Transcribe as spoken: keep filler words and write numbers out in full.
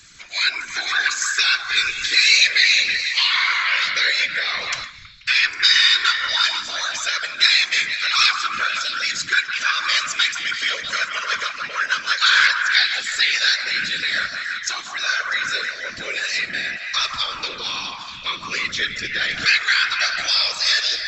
Today, background of applause.